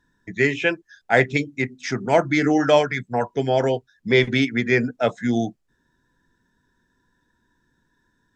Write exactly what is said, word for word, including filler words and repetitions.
I think it should not be ruled out, if not tomorrow, maybe within a few